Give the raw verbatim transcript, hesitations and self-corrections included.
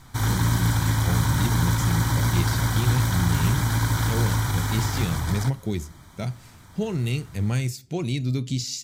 Esse aqui, né? Nem é o ano, é esse ano, mesma coisa, tá? Ronin é mais polido do que